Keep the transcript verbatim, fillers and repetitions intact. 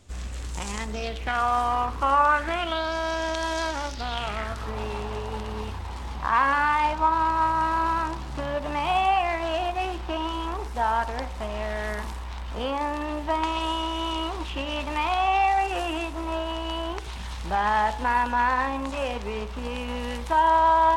And it's so hard to love thee. I once could marry the king's daughter fair. In vain she'd married me, but my mind did refuse.